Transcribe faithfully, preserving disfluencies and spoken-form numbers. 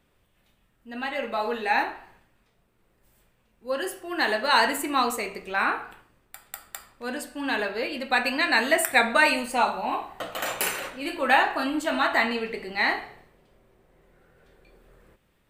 இந்த மாதிரி ஒரு பவுலில் ஒரு ஸ்பூன் அளவு அரிசி மாவு சேர்த்துக்கலாம். ஒரு ஸ்பூன் அளவு. இது பார்த்திங்கன்னா நல்ல ஸ்க்ரப்பாக யூஸ் ஆகும். இது கூட கொஞ்சமாக தண்ணி விட்டுக்குங்க.